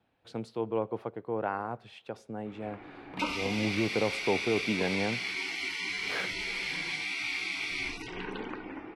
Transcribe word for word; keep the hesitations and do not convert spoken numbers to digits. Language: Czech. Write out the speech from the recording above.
Jsem z toho byl jako fakt jako rád, šťastný, že, že můžu teda vstoupit do té země.